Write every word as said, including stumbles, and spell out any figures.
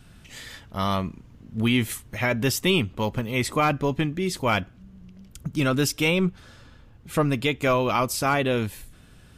Um, we've had this theme, bullpen A squad, bullpen B squad. You know, this game from the get-go, outside of